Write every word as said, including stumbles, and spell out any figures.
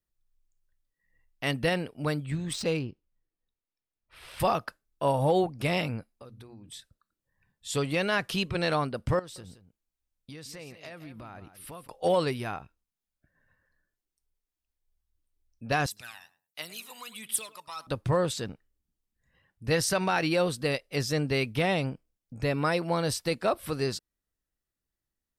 And then when you say, fuck a whole gang of dudes, so you're not keeping it on the person. You're saying everybody. Fuck all of y'all. That's bad. And even when you talk about the person, there's somebody else that is in their gang that might want to stick up for this.